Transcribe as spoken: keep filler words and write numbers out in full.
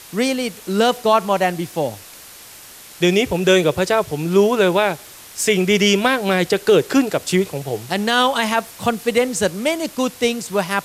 really love God more than before เดี๋ยวนี้ผมเดินกับพระเจ้าผมรู้เลยว่าสิ่งดีๆมากมายจะเกิดขึ้นกับชีวิตของผม And now I have confidence that many good things will happen